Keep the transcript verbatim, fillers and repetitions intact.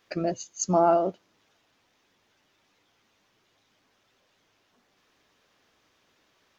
alchemist smiled.